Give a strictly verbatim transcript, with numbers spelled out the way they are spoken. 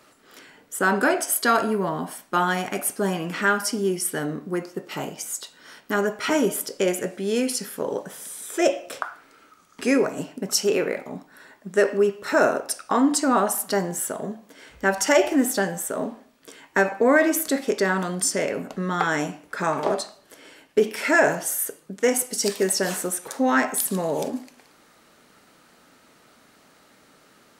So I'm going to start you off by explaining how to use them with the paste. Now the paste is a beautiful, thick, gooey material that we put onto our stencil. Now I've taken the stencil, I've already stuck it down onto my card because this particular stencil is quite small.